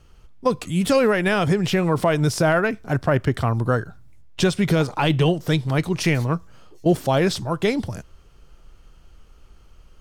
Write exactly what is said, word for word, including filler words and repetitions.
Look, you tell me right now, if him and Chandler were fighting this Saturday, I'd probably pick Conor McGregor. Just because I don't think Michael Chandler will fight a smart game plan.